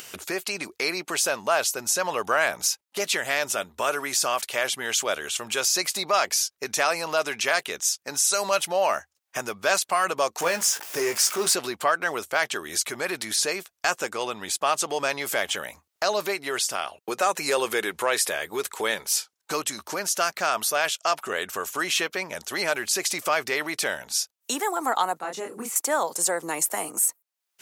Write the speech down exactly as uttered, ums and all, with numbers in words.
fifty to eighty percent less than similar brands. Get your hands on buttery soft cashmere sweaters from just sixty bucks, Italian leather jackets, and so much more. And the best part about Quince, they exclusively partner with factories committed to safe, ethical, and responsible manufacturing. Elevate your style without the elevated price tag with Quince. Go to quince.com slash upgrade for free shipping and three sixty-five day returns. Even when we're on a budget, we still deserve nice things.